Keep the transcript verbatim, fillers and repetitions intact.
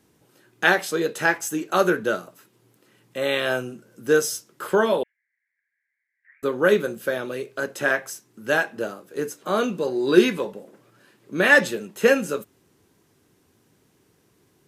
actually attacks the other dove. And this crow, the raven family, attacks that dove. It's unbelievable. Imagine tens of